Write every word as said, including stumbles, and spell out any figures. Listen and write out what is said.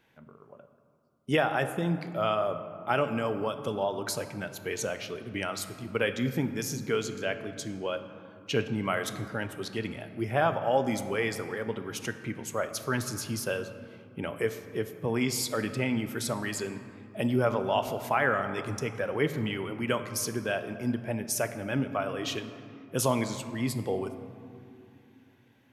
member or whatever? Yeah, I think, uh, I don't know what the law looks like in that space, actually, to be honest with you, but I do think this is, goes exactly to what Judge Niemeyer's concurrence was getting at. We have all these ways that we're able to restrict people's rights. For instance, he says, you know, if, if police are detaining you for some reason and you have a lawful firearm, they can take that away from you, and we don't consider that an independent Second Amendment violation as long as it's reasonable with